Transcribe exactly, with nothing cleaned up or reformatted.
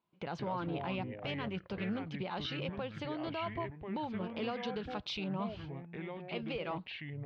te la suoni, hai appena detto che non ti piaci e poi il secondo dopo, boom, elogio del faccino. È vero?